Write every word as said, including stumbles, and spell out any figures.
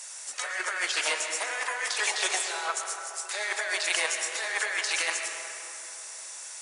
Very, very chicken, very, very chicken, chicken stop. Very, very chicken, very, very chicken.